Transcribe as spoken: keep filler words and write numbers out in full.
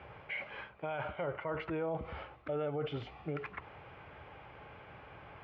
uh, or Clarksdale, uh, which is